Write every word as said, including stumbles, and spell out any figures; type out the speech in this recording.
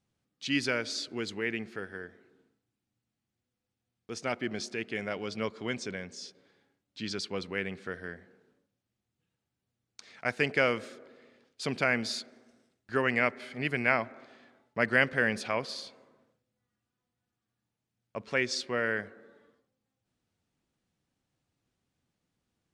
Jesus was waiting for her. Let's not be mistaken, that was no coincidence. Jesus was waiting for her. I think of sometimes growing up, and even now, my grandparents' house, a place where